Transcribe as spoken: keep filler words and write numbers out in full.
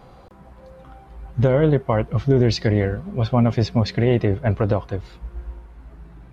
The early part of Luder's career was one of his most creative and productive.